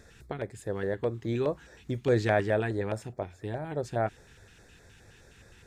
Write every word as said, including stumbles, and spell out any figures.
para que se vaya contigo y pues ya, ya la llevas a pasear, o sea,